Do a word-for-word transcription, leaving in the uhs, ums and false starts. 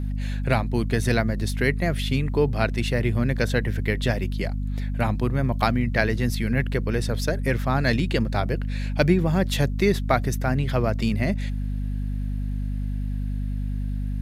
रामपुर के जिला मजिस्ट्रेट ने अफशीन को भारतीय शहरी होने का सर्टिफिकेट जारी किया। रामपुर में मकामी इंटेलिजेंस यूनिट के पुलिस अफसर इरफान अली के मुताबिक अभी वहां छत्तीस पाकिस्तानी खवातीन हैं